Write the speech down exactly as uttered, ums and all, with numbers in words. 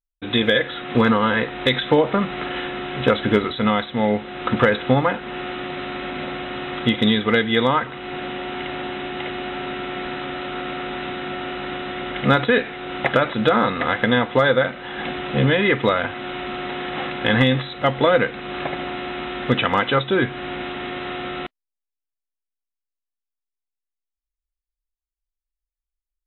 DivX when I export them, just because it's a nice small compressed format. You can use whatever you like. And that's it. That's done. I can now play that in Media Player and hence upload it, which I might just do.